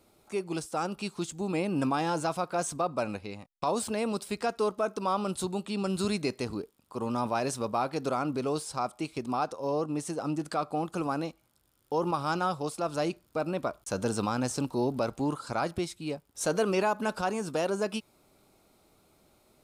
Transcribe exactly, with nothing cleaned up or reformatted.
के गुलिस्तान की खुशबू में नुमाया इजाफा का सबब बन रहे हैं। हाउस ने मुतफिका तौर पर तमाम मंसूबों की मंजूरी देते हुए कोरोना वायरस वबा के दौरान बिलोस सहाफ़ती खिदमात और मिसेज अमजद का अकाउंट खुलवाने और माहाना हौसला अफजाई करने पर सदर जमान हसन को भरपूर खराज पेश किया। सदर मेरा अपना खारियां ज़ुबैर रज़ा की